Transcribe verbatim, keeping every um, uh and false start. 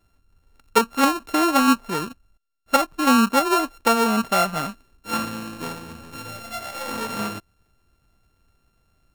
Between two and three, hope you enjoy your stay in Fairhaven.